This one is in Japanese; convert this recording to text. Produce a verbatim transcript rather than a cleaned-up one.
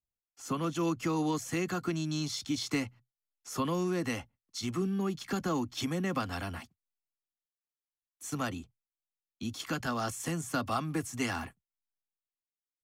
その状況を正確に認識して、その上で自分の生き方を決めねばならない。つまり、生き方は千差万別である。